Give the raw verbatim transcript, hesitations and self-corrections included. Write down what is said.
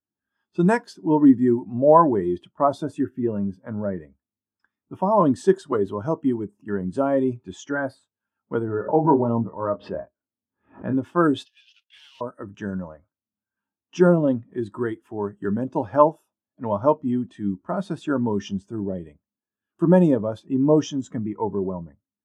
So next, we'll review more ways to process your feelings and writing. The following six ways will help you with your anxiety, distress, whether you're overwhelmed or upset. And the first is the power of journaling. Journaling is great for your mental health and will help you to process your emotions through writing. For many of us, emotions can be overwhelming.